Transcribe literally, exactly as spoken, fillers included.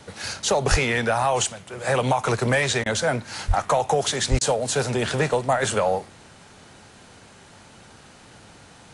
Zo begin je in de house met hele makkelijke meezingers. En nou, Carl Cox is niet zo ontzettend ingewikkeld, maar is wel